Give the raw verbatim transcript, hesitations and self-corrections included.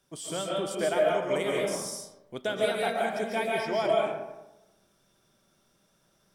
O Santos terá problemas. O também atacante Caio Jorge